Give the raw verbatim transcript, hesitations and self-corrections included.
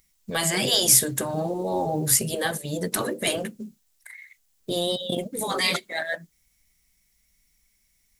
Mas é isso, tô seguindo a vida, tô vivendo. E não vou deixar.